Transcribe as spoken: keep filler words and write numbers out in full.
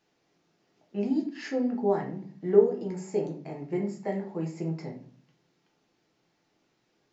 Lee Choon Guan Low Ing Sing and Vincent Hoisington